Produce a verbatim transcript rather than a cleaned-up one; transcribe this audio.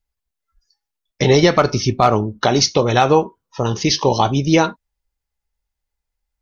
En ella participaron Calixto Velado, Francisco Gavidia.